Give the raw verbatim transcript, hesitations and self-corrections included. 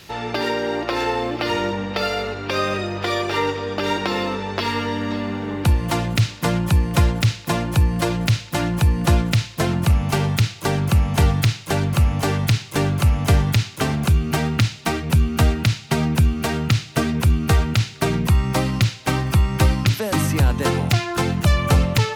Wersja demo.